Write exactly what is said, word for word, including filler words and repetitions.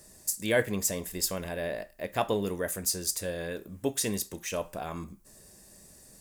the opening scene for this one had a, a couple of little references to books in this bookshop. Um,